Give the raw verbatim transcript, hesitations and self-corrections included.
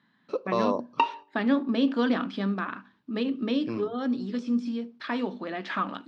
反正哦。反正没隔两天吧，没没嗯。隔一个星期，他又回来唱了。